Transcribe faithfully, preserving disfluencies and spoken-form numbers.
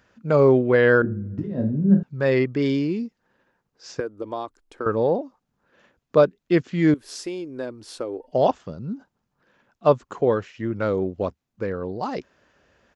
know where din may be," said the Mock Turtle. "But if you've seen them so often, of course you know what they're like."